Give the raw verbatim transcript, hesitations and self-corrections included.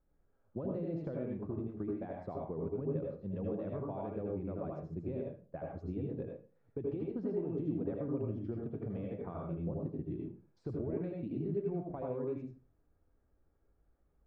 One day they started including free fax software with Windows, and no one ever bought a Delvino license again. That was the end of it. But Gates was able to do what everyone who's dreamt of a command economy wanted to do: subordinate the individual priorities